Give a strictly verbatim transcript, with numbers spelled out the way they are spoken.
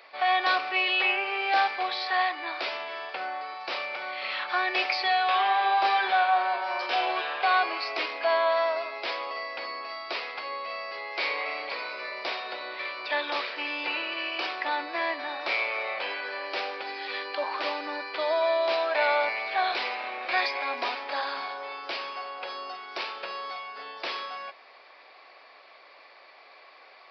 Ένα φιλί από σένα άνοιξε όλα μου τα μυστικά. Κι άλλο φιλί κανένα, το χρόνο τώρα πια δεν σταματά.